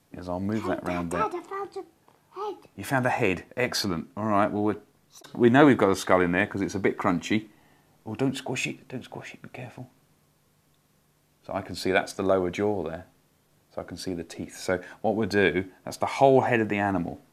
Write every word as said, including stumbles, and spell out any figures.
is I'll move that round there. Dad, I found a head. You found a head. Excellent. All right. Well, we're, we know we've got a skull in there because it's a bit crunchy. Oh, don't squish it. Don't squish it. Be careful. So I can see that's the lower jaw there. So I can see the teeth. So what we'll do, that's the whole head of the animal.